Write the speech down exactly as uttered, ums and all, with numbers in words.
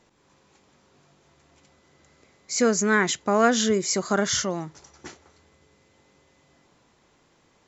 все знаешь положи все хорошо